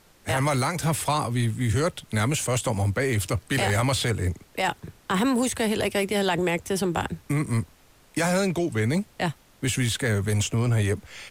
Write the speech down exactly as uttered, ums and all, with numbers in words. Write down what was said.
Ja. Han var langt herfra, og vi, vi hørte nærmest først om ham bagefter, bilder ja. jeg mig selv ind. Ja, og ham husker jeg heller ikke rigtig at have lagt mærke til som barn. Mm-mm. Jeg havde en god ven, ikke? Ja. Hvis vi skal vende snuden herhjem.